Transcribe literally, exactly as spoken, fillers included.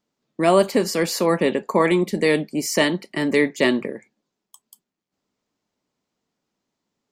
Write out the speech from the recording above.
Relatives are sorted according to their descent and their gender.